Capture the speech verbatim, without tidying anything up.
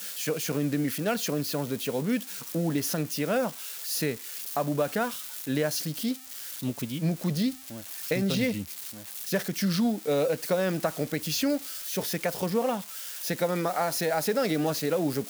sur, sur une demi-finale, sur une séance de tir au but, où les cinq tireurs, c'est Aboubacar, Léa Sliki, Moukoudi, Moukoudi ouais. N J. Ouais. C'est-à-dire que tu joues euh, quand même ta compétition sur ces quatre joueurs-là. C'est quand même assez, assez dingue. Et moi, c'est là où je,